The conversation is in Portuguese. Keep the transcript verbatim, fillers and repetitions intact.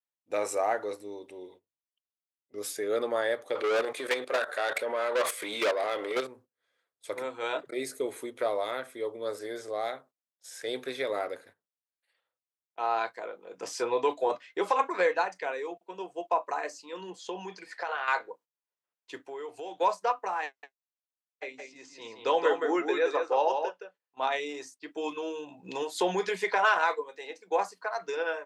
das águas do, do, do oceano, uma época do ano que vem pra cá, que é uma água fria lá mesmo. Só que uhum. desde que eu fui pra lá, fui algumas vezes lá, sempre gelada, cara. Ah, cara, você não dou conta. Eu falar pra verdade, cara, eu quando eu vou pra praia, assim, eu não sou muito de ficar na água. Tipo, eu vou, eu gosto da praia. Assim, assim dou um mergulho, beleza, beleza volta, volta. Mas, tipo, não, não sou muito de ficar na água. Mas tem gente que gosta de ficar nadando,